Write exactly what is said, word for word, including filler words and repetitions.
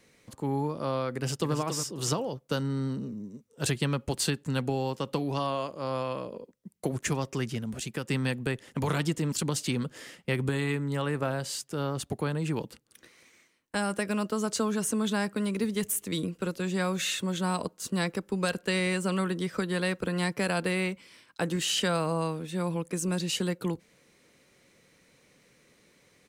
Kde se to ve vás vzalo? Ten, řekněme, pocit nebo ta touha uh, koučovat lidi, nebo říkat jim, jak by, nebo radit jim třeba s tím, jak by měli vést uh, spokojený život? Uh, tak ono to začalo už asi možná jako někdy v dětství, protože já už možná od nějaké puberty za mnou lidi chodili pro nějaké rady, ať už, uh, že jo, holky jsme řešili kluk.